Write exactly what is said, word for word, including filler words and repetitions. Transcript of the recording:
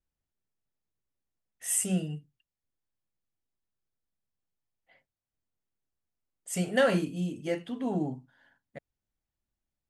Sim, sim. Não, e, e- e é tudo.